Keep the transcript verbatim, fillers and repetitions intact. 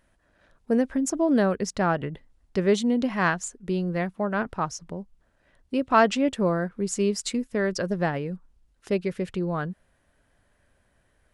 When the principal note is dotted, division into halves being therefore not possible, the appoggiatura receives two-thirds of the value, Figure fifty-one,